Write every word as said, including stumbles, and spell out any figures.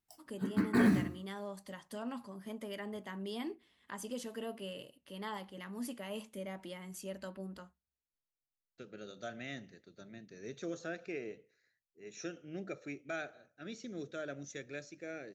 que tienen determinados trastornos, con gente grande también, así que yo creo que, que nada, que la música es terapia en cierto punto. To- Pero totalmente, totalmente. De hecho, vos sabés que eh, yo nunca fui, va, a mí sí me gustaba la música clásica,